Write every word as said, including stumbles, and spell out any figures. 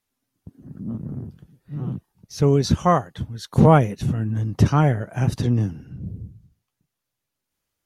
So his heart was quiet for an entire afternoon.